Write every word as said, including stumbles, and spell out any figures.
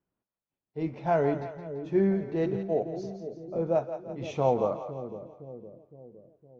He carried two dead hawks over his shoulder.